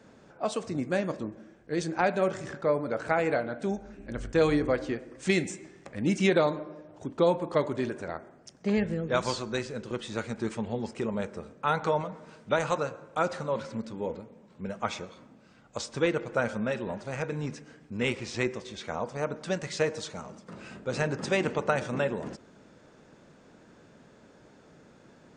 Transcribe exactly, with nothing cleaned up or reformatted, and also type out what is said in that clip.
Alsof hij niet mee mag doen. Er is een uitnodiging gekomen, dan ga je daar naartoe en dan vertel je wat je vindt. En niet hier dan goedkope krokodillentraag. De heer Wilders. Ja, voorzitter, deze interruptie zag je natuurlijk van honderd kilometer aankomen. Wij hadden uitgenodigd moeten worden, meneer Asscher, als tweede partij van Nederland. Wij hebben niet negen zeteltjes gehaald, we hebben twintig zetels gehaald. Wij zijn de tweede partij van Nederland.